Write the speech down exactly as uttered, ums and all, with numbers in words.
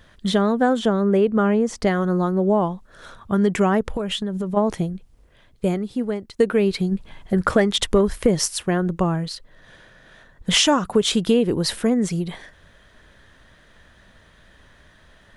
Jean Valjean laid Marius down along the wall, on the dry portion of the vaulting. Then he went to the grating and clenched both fists round the bars. The shock which he gave it was frenzied.